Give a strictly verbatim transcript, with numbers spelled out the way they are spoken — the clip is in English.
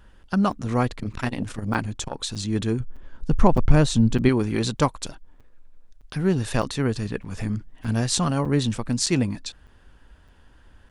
I'm not the right companion for a man who talks as you do. The proper person to be with you is a doctor." I really felt irritated with him, and I saw no reason for concealing it.